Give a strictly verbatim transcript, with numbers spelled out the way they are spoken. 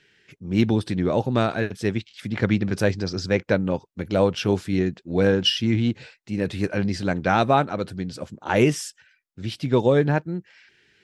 Mebus, den du auch immer als sehr wichtig für die Kabine bezeichnet hast, ist weg. Dann noch McLeod, Schofield, Wells, Sheehy, die natürlich jetzt alle nicht so lange da waren, aber zumindest auf dem Eis wichtige Rollen hatten.